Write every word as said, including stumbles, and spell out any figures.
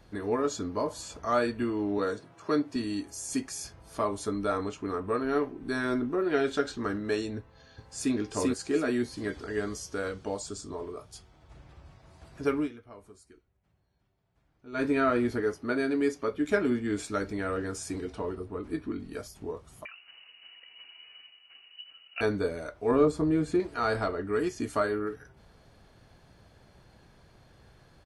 Any auras and buffs? I do uh, twenty-six thousand damage with my Burning Eye. Then the Burning Eye is actually my main single target skill. I'm using it against uh, bosses and all of that. It's a really powerful skill. Lightning Arrow I use against many enemies, but you can use Lightning Arrow against single target as well. It will just work fine. And the auras I'm using, I have a Grace. If I